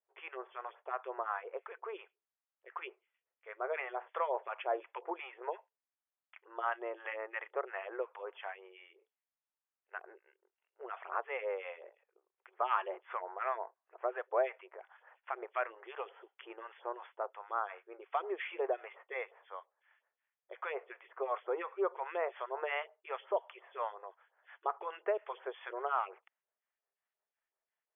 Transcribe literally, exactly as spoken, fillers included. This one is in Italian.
chi non sono stato mai. E qui, qui, è qui che magari nella strofa c'hai il populismo, ma nel, nel ritornello poi c'hai una, una frase che vale, insomma, no? Una frase poetica. Fammi fare un giro su chi non sono stato mai, quindi fammi uscire da me stesso. E questo è il discorso. Io, io con me sono me, io so chi sono, ma con te posso essere un altro.